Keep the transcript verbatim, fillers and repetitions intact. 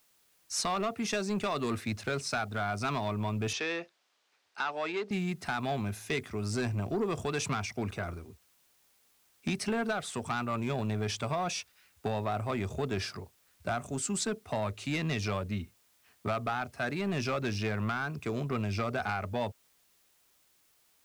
سالها پیش از اینکه آدولف هیتلر صدر اعظم آلمان بشه، عقایدی تمام فکر و ذهن او رو به خودش مشغول کرده بود. هیتلر در سخنرانی‌ها و نوشته‌هاش باورهای خودش رو در خصوص پاکی نژادی و برتری نژاد ژرمن که اون رو نژاد ارباب